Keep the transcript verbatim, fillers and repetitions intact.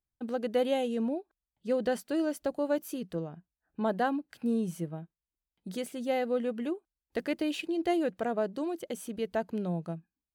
Благодаря ему я удостоилась такого титула — мадам Князева. Если я его люблю, так это еще не дает права думать о себе так много.